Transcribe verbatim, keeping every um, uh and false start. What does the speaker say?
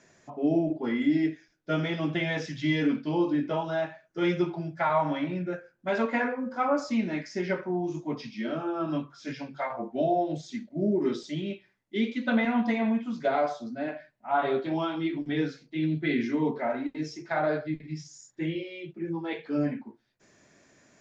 pouco aí, também não tenho esse dinheiro todo, então, né, tô indo com calma ainda, mas eu quero um carro assim, né, que seja para o uso cotidiano, que seja um carro bom, seguro, assim, e que também não tenha muitos gastos, né? Ah, eu tenho um amigo mesmo que tem um Peugeot, cara, e esse cara vive sempre no mecânico.